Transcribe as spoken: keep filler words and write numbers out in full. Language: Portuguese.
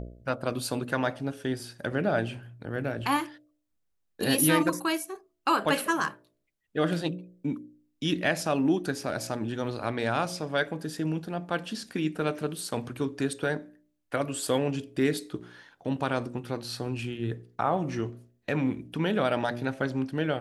Da tradução do que a máquina fez. É verdade, é verdade. É, e É, e isso é ainda uma coisa. Oh, pode pode falar. falar. Eu acho assim, e essa luta, essa, essa, digamos, ameaça vai acontecer muito na parte escrita da tradução, porque o texto é tradução de texto comparado com tradução de áudio é muito melhor, a máquina faz muito melhor.